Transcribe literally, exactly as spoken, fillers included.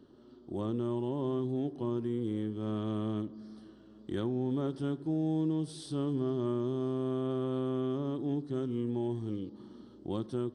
ونراه قريبا يوم تكون السماء كالمهل وتكون